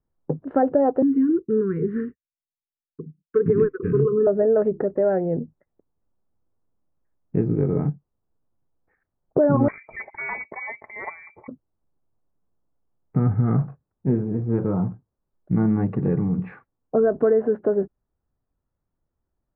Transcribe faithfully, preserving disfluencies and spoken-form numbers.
Falta de atención no es, porque bueno, por lo menos en lógica te va bien. Es verdad. Pero bueno, No, ajá, es, es verdad. No, no hay que leer mucho. o sea, por eso estás